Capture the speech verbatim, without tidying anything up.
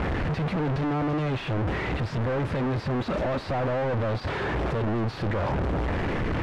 particular denomination, it's the very thing that's inside all of us that needs to go.